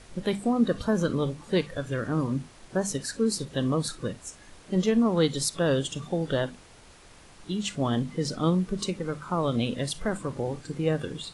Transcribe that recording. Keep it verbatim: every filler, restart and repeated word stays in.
but they formed a pleasant little clique of their own, less exclusive than most cliques, and generally disposed to hold up each one his own particular colony as preferable to the others.